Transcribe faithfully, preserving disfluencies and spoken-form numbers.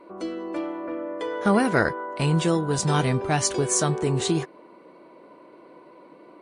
However, Angel was not impressed with something she